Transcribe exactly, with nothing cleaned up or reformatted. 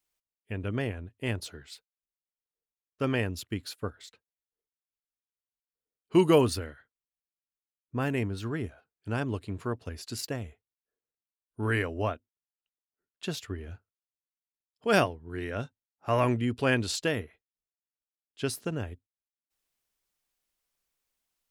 and a man answers. The man speaks first. Who goes there? My name is Rhea, and I'm looking for a place to stay. Rhea what? Just Rhea. Well, Rhea, how long do you plan to stay? Just the night.